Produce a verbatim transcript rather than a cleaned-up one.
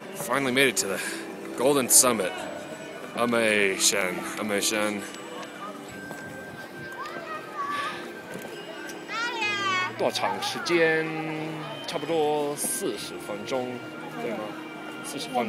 Finally made it to the Golden Summit. Amazing, amazing.多长时间？差不多四十分钟，对吗？四十分钟。